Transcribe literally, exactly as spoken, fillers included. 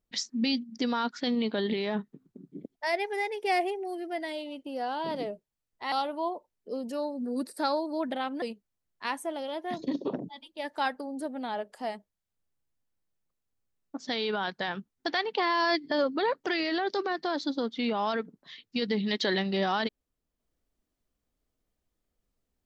भी दिमाग से नहीं निकल रही है। अरे पता नहीं क्या ही मूवी बनाई हुई थी यार। और वो जो भूत था वो वो डरावना ही ऐसा लग रहा था, पता नहीं क्या कार्टून सा बना रखा है। सही बात है। पता नहीं क्या अ, मतलब ट्रेलर तो मैं तो ऐसा सोची यार, ये देखने चलेंगे यार।